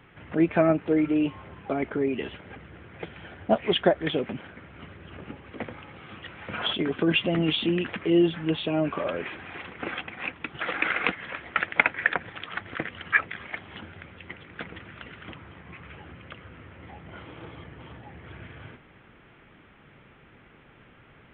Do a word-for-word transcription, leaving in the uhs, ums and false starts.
Recon three D by Creative. Now, let's crack this open. So your first thing you see is the sound card.